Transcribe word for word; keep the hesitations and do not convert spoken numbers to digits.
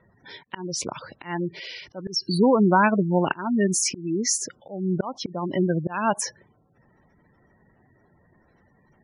aan de slag. En dat is zo'n waardevolle aanwinst geweest, omdat je dan inderdaad